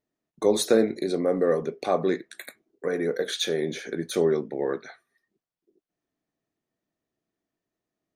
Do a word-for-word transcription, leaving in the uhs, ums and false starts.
Goldstein is a member of the Public Radio Exchange editorial board.